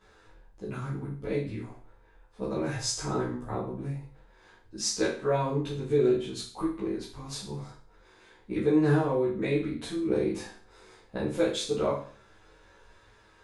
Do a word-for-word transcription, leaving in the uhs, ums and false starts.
then I would beg you, for the last time probably, to step round to the village as quickly as possible. Even now it may be too late, and fetch the doctor.